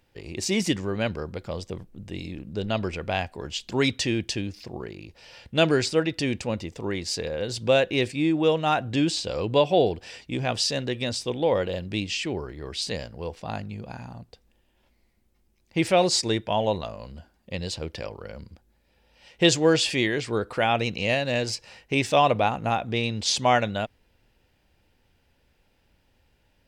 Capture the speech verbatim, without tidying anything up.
It's easy to remember because the the, the numbers are backwards. three two two three. Numbers thirty-two twenty-three says, "But if you will not do so, behold, you have sinned against the Lord, and be sure your sin will find you out." He fell asleep all alone in his hotel room. His worst fears were crowding in as he thought about not being smart enough